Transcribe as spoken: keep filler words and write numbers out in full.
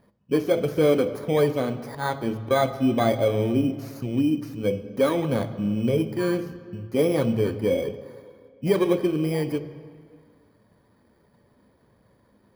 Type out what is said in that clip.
This episode of Toys on Top is brought to you by Elite Sweets, the donut makers. Damn, they're good. You ever look in the mirror and just